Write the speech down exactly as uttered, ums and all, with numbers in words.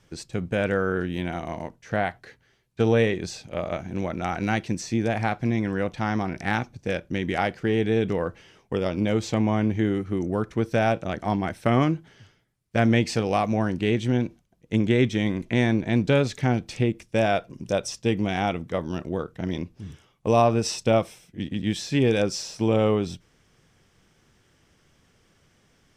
is to better, you know, track delays uh, and whatnot. And I can see that happening in real time on an app that maybe I created or or that I know someone who who worked with that, like on my phone. That makes it a lot more engagement engaging and and does kind of take that that stigma out of government work. I mean, mm. a lot of this stuff, you, you see it as slow as